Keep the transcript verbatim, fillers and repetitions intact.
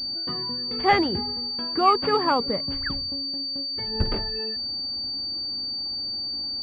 Penny, go to help it.